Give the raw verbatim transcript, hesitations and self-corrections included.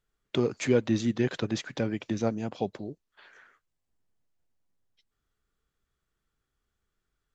Toi, tu as des idées que tu as discuté avec des amis à propos.